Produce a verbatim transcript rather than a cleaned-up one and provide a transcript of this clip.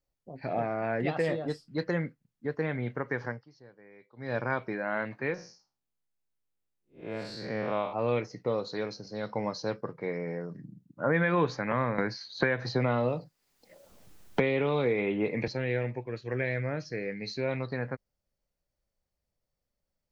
Ok. Ah, ¿Qué yo tenía, yo, hacías? yo tenía, yo tenía mi propia franquicia de comida rápida antes. Eh, eh, trabajadores y todo eso, yo les enseño cómo hacer porque a mí me gusta, ¿no? Es- soy aficionado, pero eh, empezaron a llegar un poco los problemas. Eh, mi ciudad no tiene